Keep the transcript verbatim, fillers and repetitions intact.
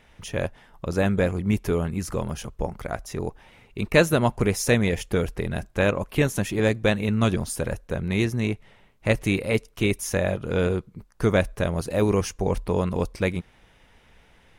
se az ember, hogy mitől olyan izgalmas a pankráció. Én kezdem akkor egy személyes történettel. A kilencvenes években én nagyon szerettem nézni, heti egy-kétszer ö, követtem az Eurosporton, ott leginkább